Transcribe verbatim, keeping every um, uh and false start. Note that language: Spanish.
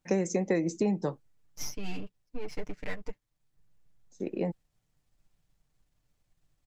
que se siente distinto. Sí, sí, sí, es diferente. Sí,